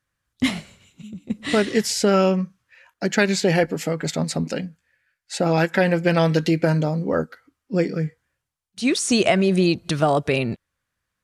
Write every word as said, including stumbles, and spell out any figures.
But it's, um, I try to stay hyper-focused on something. So I've kind of been on the deep end on work lately. Do you see M E V developing